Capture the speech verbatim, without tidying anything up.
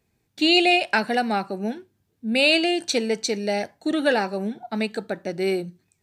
கீழே அகலமாகவும் மேலே செல்ல செல்ல குறுகலாகவும் அமைக்கப்பட்டது.